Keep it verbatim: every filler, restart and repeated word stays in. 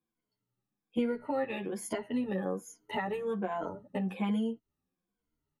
He recorded with Stephanie Mills, Patti LaBelle and Kenny